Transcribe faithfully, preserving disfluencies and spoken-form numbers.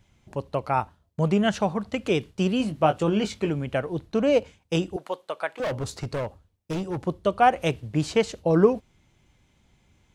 উপত্যকা মদিনা শহর থেকে তিরিশ বা চল্লিশ কিলোমিটার উত্তরে এই উপত্যকাটি অবস্থিত। এই উপত্যকার এক বিশেষ অলৌকিক